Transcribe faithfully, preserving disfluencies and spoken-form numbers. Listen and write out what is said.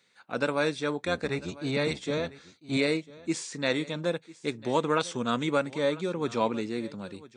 Otherwise جو ہے وہ کیا کرے گی، اے آئی جو ہے اے آئی اس سینیریو کے اندر ایک بہت بڑا سونامی بن کے آئے گی اور وہ جاب لے جائے گی تمہاری.